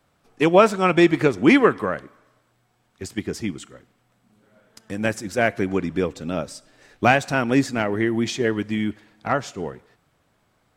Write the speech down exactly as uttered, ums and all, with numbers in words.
It wasn't going to be because we were great. It's because he was great. And that's exactly what he built in us. Last time Lisa and I were here, we shared with you our story.